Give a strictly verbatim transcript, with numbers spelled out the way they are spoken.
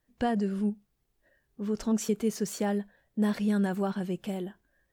Pas de vous. Votre anxiété sociale n'a rien à voir avec elle.